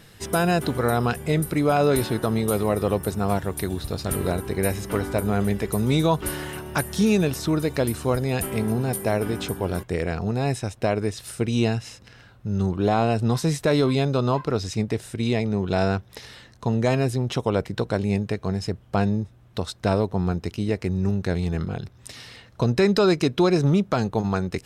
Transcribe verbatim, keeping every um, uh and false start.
Hispana, tu programa en privado. Yo soy tu amigo Eduardo López Navarro. Qué gusto saludarte. Gracias por estar nuevamente conmigo aquí en el sur de California en una tarde chocolatera. Una de esas tardes frías, nubladas. No sé si está lloviendo o no, pero se siente fría y nublada. Con ganas de un chocolatito caliente con ese pan tostado con mantequilla que nunca viene mal. Contento de que tú eres mi pan con mantequilla.